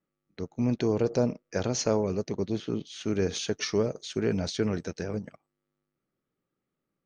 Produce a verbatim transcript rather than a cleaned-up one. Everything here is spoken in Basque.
Dokumentu horretan errazago aldatuko duzu zure sexua zure nazionalitatea baino.